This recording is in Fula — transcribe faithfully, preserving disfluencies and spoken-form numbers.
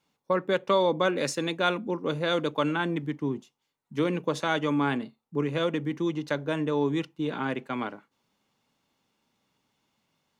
hol pettowo bal e Senegal ɓurɗo hewde ko nanni bituji joni ko Sadio Mane ɓuri hewde bituji caggal nde o wirti Henri Camara.